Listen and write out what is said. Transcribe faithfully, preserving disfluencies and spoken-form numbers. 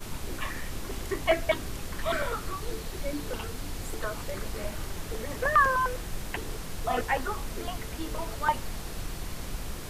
Stuff there. Like, I don't think people like